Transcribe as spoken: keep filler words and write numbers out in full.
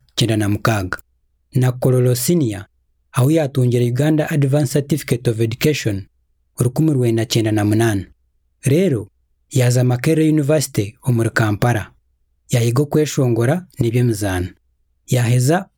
kyenda na mukaaga na Kololo Senior aho yatungire Uganda Advanced Certificate of Education rukumi rwenda kyenda na munaana. Rero yaza Makerere University omuri Kampala yayiga kweshongora n'ebyemizaano. Yaheza